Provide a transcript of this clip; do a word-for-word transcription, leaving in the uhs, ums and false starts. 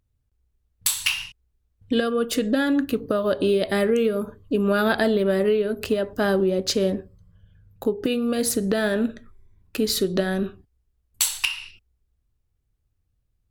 Lobo Sudan kipoko iye aryo i mwaka alip aryo ki apar wiye acel. Kuping me Sudan ki Sudan.